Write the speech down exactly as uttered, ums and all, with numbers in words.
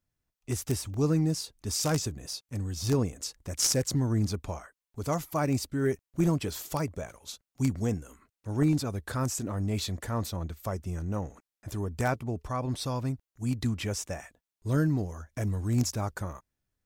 It's this willingness, decisiveness, and resilience that sets Marines apart. With our fighting spirit, we don't just fight battles, we win them. Marines are the constant our nation counts on to fight the unknown. And through adaptable problem solving, we do just that. Learn more at marines dot com.